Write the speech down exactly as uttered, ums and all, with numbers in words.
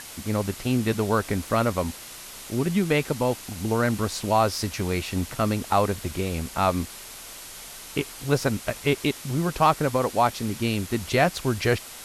you know, the team did the work in front of him. What did you make about Laurent Brossoit's situation coming out of the game? Um, it, listen, it, it, we were talking about it watching the game. The Jets were just